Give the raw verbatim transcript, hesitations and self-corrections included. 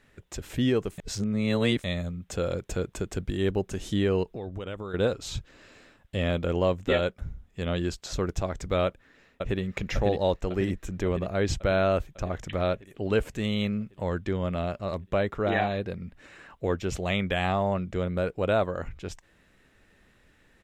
to feel the nearly and to, to, to, to be able to heal or whatever it is. And I love that, yeah. you know, you sort of talked about hitting Control Alt Delete and doing the ice bath. You talked about lifting or doing a, a bike ride yeah. and or just laying down, doing whatever. Just